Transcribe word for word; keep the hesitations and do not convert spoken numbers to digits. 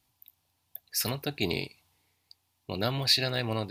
その時にもう何も知らないもの